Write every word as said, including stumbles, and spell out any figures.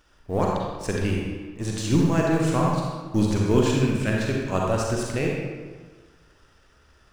"What?" said he. "Is it you, my dear Franz, whose devotion and friendship are thus displayed?"